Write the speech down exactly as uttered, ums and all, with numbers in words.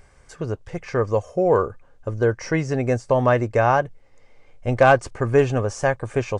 This was a picture of the horror of their treason against Almighty God and God's provision of a sacrificial